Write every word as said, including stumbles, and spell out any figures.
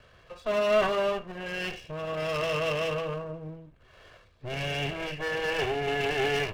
salvation. Be there.